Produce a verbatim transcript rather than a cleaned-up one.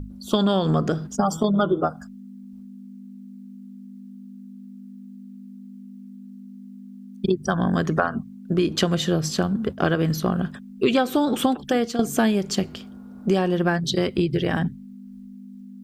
Sonu olmadı. Sen sonuna bir bak. İyi tamam hadi ben bir çamaşır asacağım. Bir ara beni sonra. Ya son son kutuya çalışsan yetecek. Diğerleri bence iyidir yani.